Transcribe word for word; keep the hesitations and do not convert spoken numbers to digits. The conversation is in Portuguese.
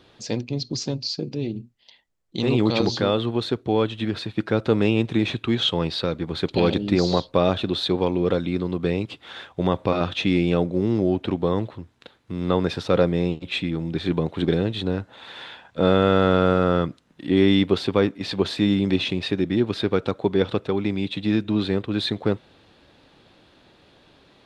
cento e quinze por cento do C D I. E Em no último caso, caso, você pode diversificar também entre instituições, sabe? Você é pode ter uma isso. parte do seu valor ali no Nubank, uma parte em algum outro banco, não necessariamente um desses bancos grandes, né? Ah, e você vai, e se você investir em C D B, você vai estar coberto até o limite de duzentos e cinquenta